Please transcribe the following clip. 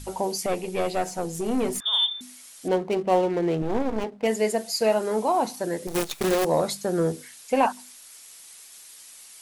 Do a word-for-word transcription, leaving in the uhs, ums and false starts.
consegue viajar sozinha, não tem problema nenhum, né? Porque às vezes a pessoa ela não gosta, né? Tem gente que não gosta, não, sei lá.